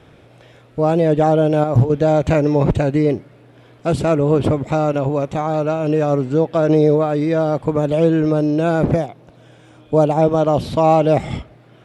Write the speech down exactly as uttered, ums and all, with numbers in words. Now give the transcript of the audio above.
وأن يجعلنا هداة مهتدين. أسأله سبحانه وتعالى أن يرزقني وإياكم العلم النافع والعمل الصالح